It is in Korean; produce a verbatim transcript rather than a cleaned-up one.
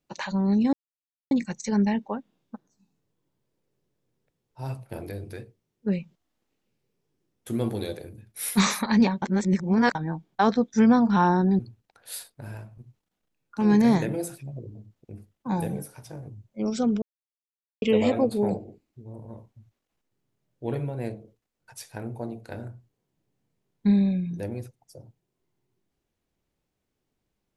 당연히 같이 간다 할걸? 아, 그게 안 되는데. 왜? 둘만 보내야 되는데. 아니야, 나 근데 문화가며. 나도 둘만 가면, 음. 아, 그럼 네, 네 그러면은, 명이서 가자. 응. 네 어, 명이서 가자. 우선 뭐 내가 일을 말한 해보고, 것처럼 뭐 오랜만에 같이 가는 거니까 음, 네 명이서 가자.